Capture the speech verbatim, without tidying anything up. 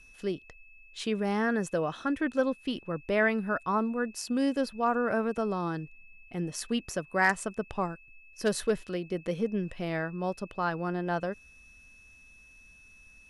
fleet. She ran as though a hundred little feet were bearing her onward, smooth as water over the lawn and the sweeps of grass of the park. So swiftly did the hidden pair multiply one another